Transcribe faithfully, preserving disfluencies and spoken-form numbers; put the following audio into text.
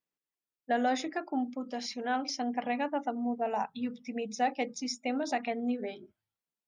La lògica computacional s'encarrega de modelar i optimitzar aquests sistemes a aquest nivell.